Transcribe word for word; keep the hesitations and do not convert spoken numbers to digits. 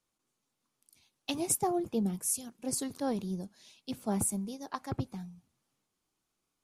En esta última acción resultó herido y fue ascendido a capitán.